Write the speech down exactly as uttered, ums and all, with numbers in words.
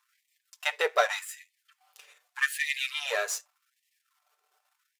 ¿Qué te parece? ¿Preferirías